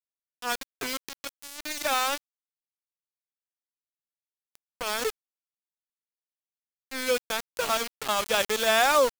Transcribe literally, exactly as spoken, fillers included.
อ่านหนังสือพิมพ์หรือยังไหนเรื่องนั้นกลายเป็นข่าวใหญ่ไปแล้ว